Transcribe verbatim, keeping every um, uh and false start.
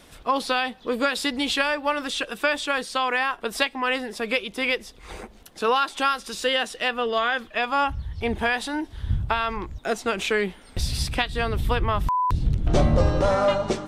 Also, we've got a Sydney show. One of the, sh the first shows sold out, but the second one isn't, so get your tickets. So last chance to see us ever live, ever, in person. Um, that's not true. Just catch you on the flip, my f***.